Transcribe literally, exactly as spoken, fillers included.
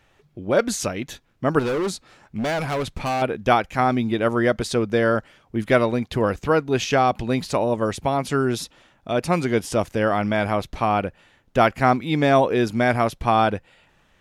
website. Remember those? madhouse pod dot com. You can get every episode there. We've got a link to our Threadless shop, links to all of our sponsors, uh, tons of good stuff there on madhouse pod dot com. Email is madhousepod